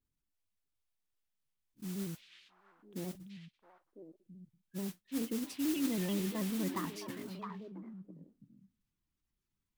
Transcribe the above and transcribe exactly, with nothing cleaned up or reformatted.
嗯，对，嗯，所以就是亲近的人一般就会打起来，这样子。